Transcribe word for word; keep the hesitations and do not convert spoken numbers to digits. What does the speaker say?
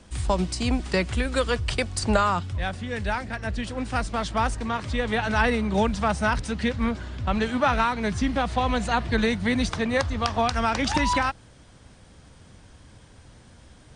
vom Team. Der Klügere kippt nach. Ja, vielen Dank. Hat natürlich unfassbar Spaß gemacht hier. Wir hatten einigen Grund, was nachzukippen. Haben eine überragende Team-Performance abgelegt. Wenig trainiert die Woche. Heute nochmal richtig gehabt.